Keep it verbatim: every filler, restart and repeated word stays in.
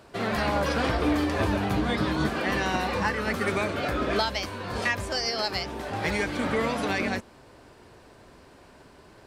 And uh, how do you like the new boat? Love it. Absolutely love it. And you have two girls, and I guess.